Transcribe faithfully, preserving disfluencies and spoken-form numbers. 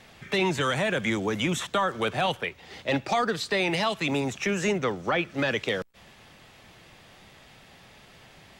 Things are ahead of you when you start with healthy. And part of staying healthy means choosing the right Medicare.